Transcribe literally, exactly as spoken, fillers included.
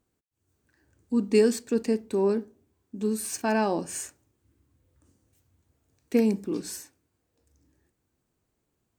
o Deus protetor dos faraós. Templos.